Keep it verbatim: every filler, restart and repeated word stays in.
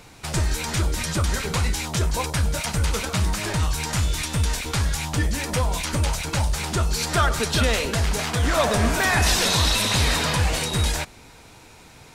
Start the chain. You're the master.